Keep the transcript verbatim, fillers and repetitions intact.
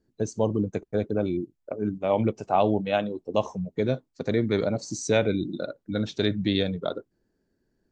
بس برضو اللي انت كده كده ال- العمله بتتعوم يعني، والتضخم وكده، فتقريبا بيبقى نفس السعر ال- اللي انا اشتريت بيه يعني بعدها.